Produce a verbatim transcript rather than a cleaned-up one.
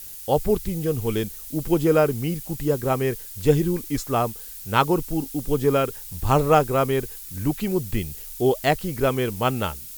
অপর তিনজন হলেন উপজেলার মীরকুটিয়া গ্রামের জহিরুল ইসলাম, নাগরপুর উপজেলার ভারড়া গ্রামের লুকিমউদ্দিন ও একই গ্রামের মান্নান